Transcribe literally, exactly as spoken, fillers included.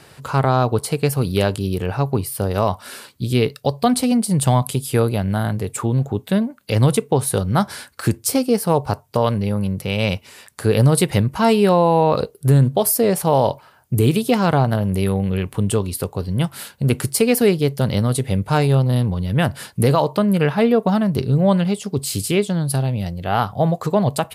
카라고 책에서 이야기를 하고 있어요. 이게 어떤 책인지는 정확히 기억이 안 나는데 존 고든 에너지 버스였나? 그 책에서 봤던 내용인데 그 에너지 뱀파이어는 버스에서 내리게 하라는 내용을 본 적이 있었거든요. 근데 그 책에서 얘기했던 에너지 뱀파이어는 뭐냐면 내가 어떤 일을 하려고 하는데 응원을 해주고 지지해주는 사람이 아니라 어 뭐 그건 어차피